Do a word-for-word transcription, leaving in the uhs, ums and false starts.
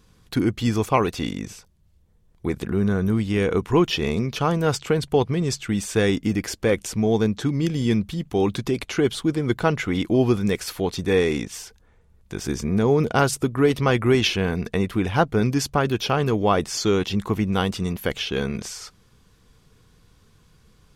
to appease authorities. With Lunar New Year approaching, China's transport ministry say it expects more than two million people to take trips within the country over the next forty days. This is known as the Great Migration, and it will happen despite a China-wide surge in COVID nineteen infections.